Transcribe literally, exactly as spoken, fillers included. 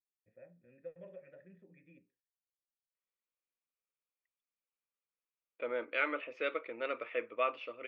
أنت فاهم؟ لان ده برضه احنا داخلين سوق جديد. تمام، اعمل حسابك ان انا بحب بعد شهرين